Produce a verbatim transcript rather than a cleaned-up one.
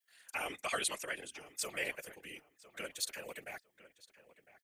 Um, the hardest month to write in is June, so May I think will be good, just to kind of looking back.